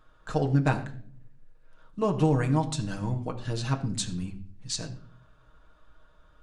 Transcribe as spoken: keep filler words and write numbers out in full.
called me back. Lord Loring ought to know what has happened to me, he said.